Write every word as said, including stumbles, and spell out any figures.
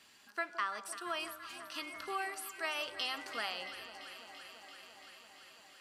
From Alex Toys, can pour, spray, and play.